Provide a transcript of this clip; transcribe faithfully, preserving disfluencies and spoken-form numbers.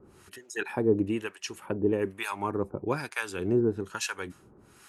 بتنزل حاجة جديدة بتشوف حد لعب بيها مرّة ف وهكذا، نزلت الخشبة